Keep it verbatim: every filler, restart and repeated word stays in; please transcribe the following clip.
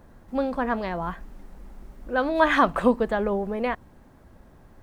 มึงควรทำไงวะแล้วมึงมาถามกูกูจะรู้ไหมเนี่ย